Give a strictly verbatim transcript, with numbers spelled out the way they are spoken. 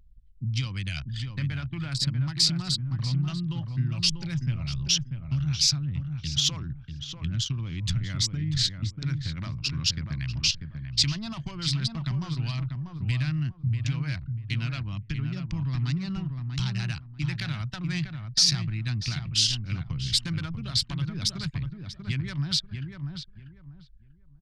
Lloverá. Temperaturas, Temperaturas máximas, máximas rondando, rondando los trece grados. Ahora sale Ahora el sol. El sol. En el sur de Vitoria-Gasteiz, trece grados los que tenemos. Si mañana jueves si les mañana toca jueves madrugar, madrugar, verán, verán llover en Araba, pero en ya por la mañana parará. Y de cara a la tarde, tarde se abrirán claros el jueves. Temperaturas parecidas trece. Y el viernes, y el viernes